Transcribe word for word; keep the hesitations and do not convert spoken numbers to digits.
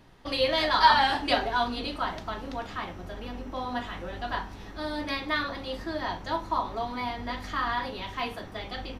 ตรงนี้เลยเหรอเดี๋ยวเอางี้ดีกว่าตอนที่โพสถ่ายเดี๋ยวผมจะเรียกพี่โป้มาถ่ายด้วยแล้วก็แบบเออแนะนำอันนี้คือแบบเจ้าของโรงแรมนะคะอะไรเงี้ยใครสนใจก็ติด